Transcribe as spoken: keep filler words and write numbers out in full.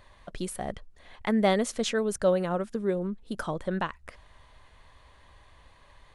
he said. And then as Fisher was going out of the room, he called him back.